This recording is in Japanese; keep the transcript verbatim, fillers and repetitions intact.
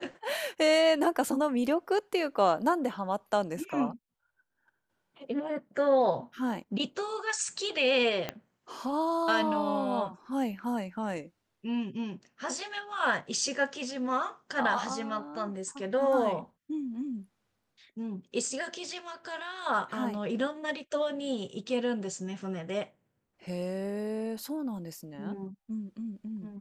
えー、なんかその魅力っていうか、なんでハマったんですか？うん。えーっと、はい。離島が好きで、あのはあ、はいはいはい。うんうん。初めは石垣島から始まったんあですけあ、はい。ど、うんうん。うん、石垣島から、あはい。の、いろんな離島に行けるんですね、船で。へえ、そうなんですね。うん。うんうんうん。